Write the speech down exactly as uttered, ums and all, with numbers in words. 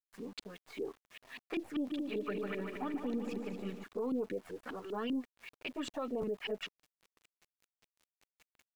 or two. This week, you're going to learn ten things you can do to grow your business online if you're struggling with how to